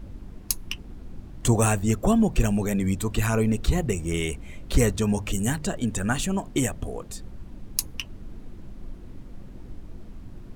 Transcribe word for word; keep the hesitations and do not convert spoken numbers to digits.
Tugathie kwamukira mugeni witu kiharo-ini kia ndege kia Jomo Kenyatta International Airport.